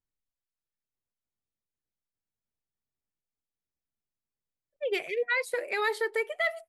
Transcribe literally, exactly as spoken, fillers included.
Amiga, Eu acho, eu acho até que deve